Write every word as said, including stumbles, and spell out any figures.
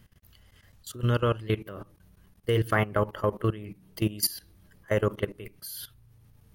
Sooner or later, they'll find out how to read these hieroglyphics.